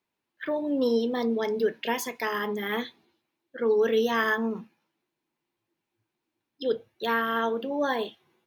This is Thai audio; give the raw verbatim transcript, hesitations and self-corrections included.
พรุ่งนี้มันวันหยุดราชการนะ รู้รึยัง หยุดยาวด้วย